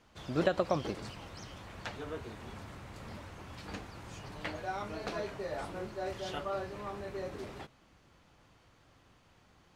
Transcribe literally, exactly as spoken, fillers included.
দুইটা তো কমপ্লিট আমরা যাইতে আমরা যাইতে আমরা যাইতে